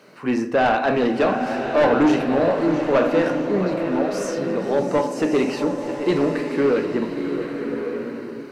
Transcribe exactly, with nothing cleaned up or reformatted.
Tous les États américains. Or, logiquement, il pourra le faire uniquement s'il remporte cette élection et donc que les démocrates